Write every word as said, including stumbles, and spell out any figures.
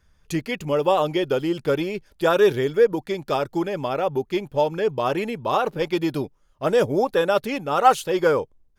Ticket મળવા અંગે દલીલ કરી ત્યારે રેલવે બુકિંગ કારકુને મારા બુકિંગ ફોર્મને બારીની બહાર ફેંકી દીધું અને હું તેનાથી નારાજ થઈ ગયો.